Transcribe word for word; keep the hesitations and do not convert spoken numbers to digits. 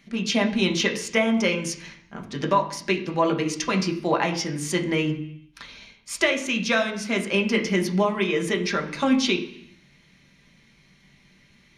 Rugby Championship standings after the Boks beat the Wallabies twenty-four eight in Sydney. Stacey Jones has ended his Warriors interim coaching